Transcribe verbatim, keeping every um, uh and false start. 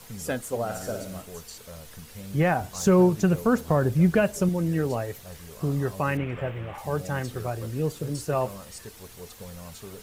since the last seven months. Yeah, so to the first part, if you've got someone in your life who you're finding is having a hard time providing meals for themselves,